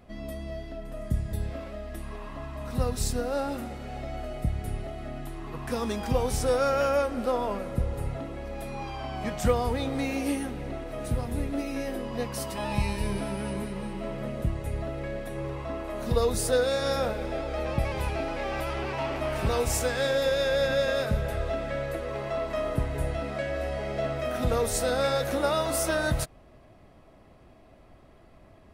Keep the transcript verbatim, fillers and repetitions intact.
Closer, we're coming closer, Lord. You're drawing me in, drawing me in next to you. Closer, closer, closer, closer.